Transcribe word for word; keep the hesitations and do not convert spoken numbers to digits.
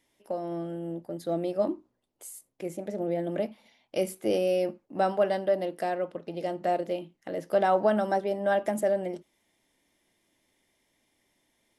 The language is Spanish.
con, con su amigo, s- que siempre se me olvida el nombre, este, van volando en el carro porque llegan tarde a la escuela, o bueno, más bien no alcanzaron el